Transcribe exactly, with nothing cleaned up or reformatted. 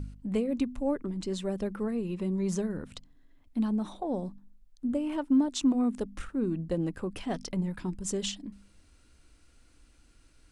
Their deportment is rather grave and reserved, and on the whole, they have much more of the prude than the coquette in their composition.